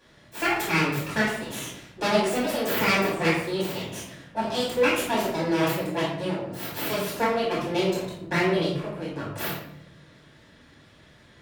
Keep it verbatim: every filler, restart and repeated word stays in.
Sometimes classes that exhibited signs of rough usage would eat much better than those with wet gills, so strongly recommended by many cookery books.